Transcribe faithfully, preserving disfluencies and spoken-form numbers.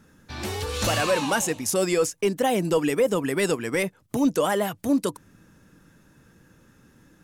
Para ver más episodios, entra en doble u doble u doble u punto ala punto com.